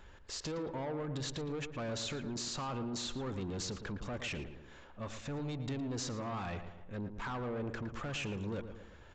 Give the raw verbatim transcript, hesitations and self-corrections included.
Still, all were distinguished by a certain sodden swarthiness of complexion, a filmy dimness of eye, and pallor and compression of lip,